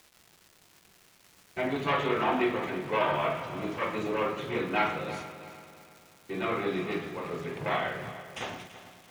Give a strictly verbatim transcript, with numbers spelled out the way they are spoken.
And you thought you were an omnipotent God, and you thought these were all trivial matters. You never really did what was required.